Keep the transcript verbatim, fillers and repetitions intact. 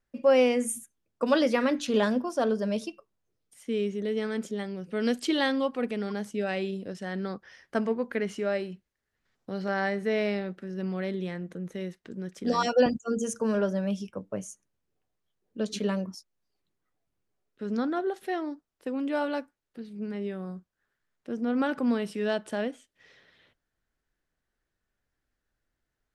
Pues, ¿cómo les llaman chilangos a los de México? Sí, sí les llaman chilangos, pero no es chilango porque no nació ahí, o sea, no, tampoco creció ahí. O sea, es de, pues, de Morelia, entonces, pues no es No chilango. habla entonces como los de México, pues, los chilangos. Pues no, no habla feo. Según yo habla, pues medio, pues normal como de ciudad, ¿sabes?